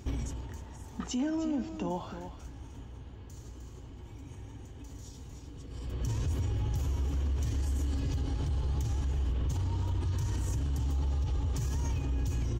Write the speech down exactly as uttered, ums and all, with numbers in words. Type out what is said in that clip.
Делаю вдох.